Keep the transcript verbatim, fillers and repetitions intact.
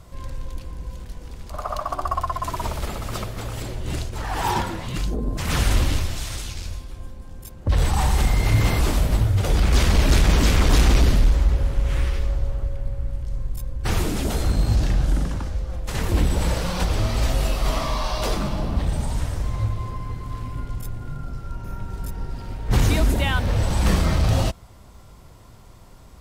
Shields down.